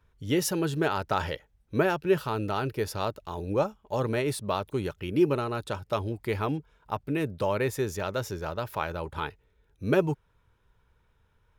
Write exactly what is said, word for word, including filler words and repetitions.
یہ سمجھ میں آتا ہے۔ میں اپنے خاندان کے ساتھ آؤں گا اور میں اس بات کو یقینی بنانا چاہتا ہوں کہ ہم اپنے دورے سے زیادہ سے زیادہ فائدہ اٹھائیں۔ میں بک